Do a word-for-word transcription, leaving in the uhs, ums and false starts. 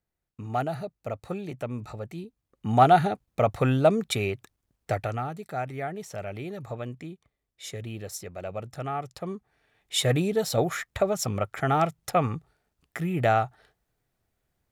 मनः प्रफुल्लितं भवति मनः प्रफुल्लं चेत् तटनादिकार्याणि सरलेण भवन्ति शरीरस्य बलवर्धनार्थं शरीरसौष्ठवसंरक्षणार्थं क्रीडा